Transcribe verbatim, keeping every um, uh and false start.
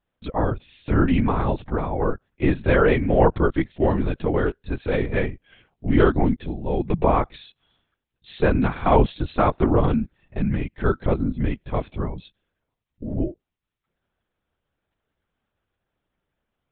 are thirty miles per hour. Is there a more perfect formula to where to say, hey, we are going to load the box, send the house to stop the run, and make Kirk Cousins make tough throws? Ooh.